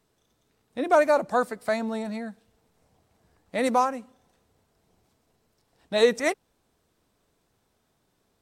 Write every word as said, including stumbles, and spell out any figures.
Anybody got a perfect family in here? Anybody? Now, it's it.